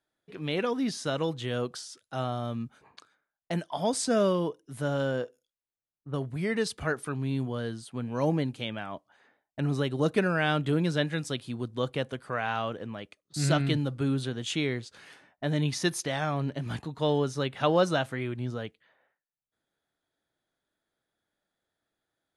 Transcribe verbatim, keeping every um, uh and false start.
Made all these subtle jokes. Um, and also the the weirdest part for me was when Roman came out and was like looking around, doing his entrance, like he would look at the crowd and like mm-hmm. suck in the boos or the cheers. And then he sits down and Michael Cole was like, how was that for you? And he's like,